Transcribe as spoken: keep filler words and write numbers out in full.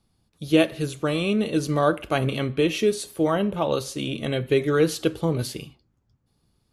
Yet his reign is marked by an ambitious foreign policy and a vigorous diplomacy.